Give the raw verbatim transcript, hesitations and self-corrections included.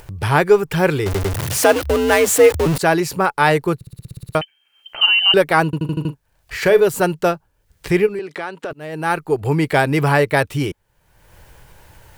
भागवथरले सन् उन्नाइस सय उन्चालिसमा आएको शैव सन्त थिरुनिलकान्त नयनारको भूमिका निभाएका थिए।